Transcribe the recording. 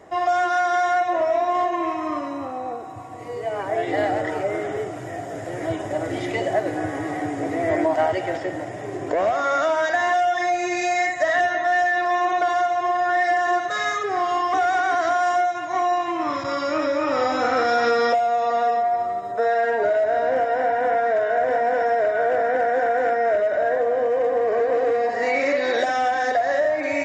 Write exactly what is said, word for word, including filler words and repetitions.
عليك يا سيدنا. قال عيسى ابن مريم اللهم ربنا